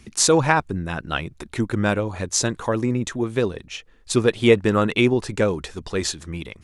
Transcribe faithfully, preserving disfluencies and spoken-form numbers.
It so happened that night that Cucumetto had sent Carlini to a village, so that he had been unable to go to the place of meeting.